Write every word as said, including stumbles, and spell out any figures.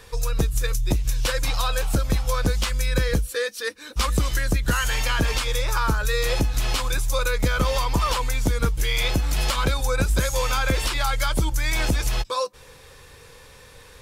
Women tempted, they be all into me, wanna give me their attention. I'm too busy grinding, gotta get it holly. Do this for the ghetto, all my homies in the pen. Started with a stable, now they see I got two business. Both